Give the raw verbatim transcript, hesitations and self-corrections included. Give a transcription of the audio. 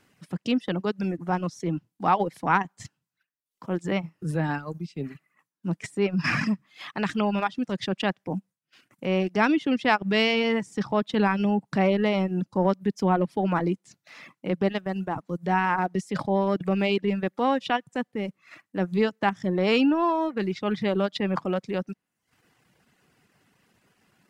אופקים שנוגעות במגוון נושאים. וואו, אפרת, כל זה. זה ההובי שלי. מקסים. אנחנו ממש מתרגשות שאת פה. גם משום שהרבה שיחות שלנו כאלה הן קורות בצורה לא פורמלית, בין לבין בעבודה, בשיחות, במיילים, ופה אפשר קצת להביא אותך אלינו ולשאול שאלות שהן יכולות להיות